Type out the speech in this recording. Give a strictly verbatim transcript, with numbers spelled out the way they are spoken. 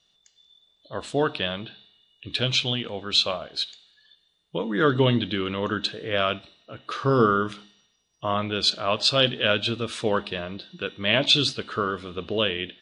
our fork end intentionally oversized. What we are going to do in order to add a curve on this outside edge of the fork end that matches the curve of the blade